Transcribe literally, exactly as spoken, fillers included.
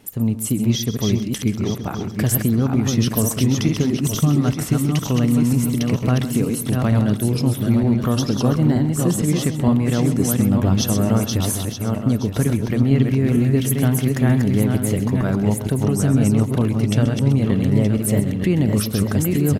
Predstavnici više političkih grupa. Castillo, bivši školski učitelj iz član marksističko-leninističke partije koji stupaju na dužnost u julu prošle godine, sve se više pomira udesno, naglašava Reuters. Njegov prvi premijer bio je lider stranke krajnje ljevice, koga je u oktobru zamijenio političara umjerene ljevice, prije nego što je Castillo